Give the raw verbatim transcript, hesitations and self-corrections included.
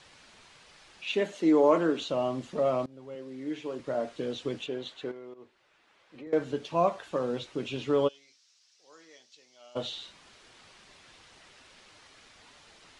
shift the order some from the way we usually practice, which is to give the talk first, which is really orienting us